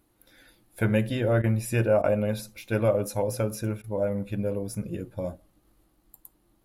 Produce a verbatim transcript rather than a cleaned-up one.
Für Maggie organisiert er eine Stelle als Haushaltshilfe bei einem kinderlosen Ehepaar.